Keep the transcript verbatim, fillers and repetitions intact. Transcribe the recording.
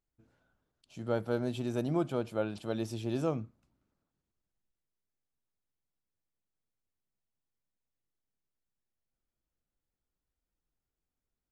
Tu vas pas le mettre chez les animaux, tu vois, tu vas, le- tu vas le laisser chez les hommes.